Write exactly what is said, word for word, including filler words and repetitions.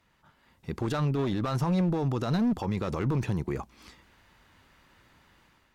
보장도 일반 성인보험보다는 범위가 넓은 편이고요.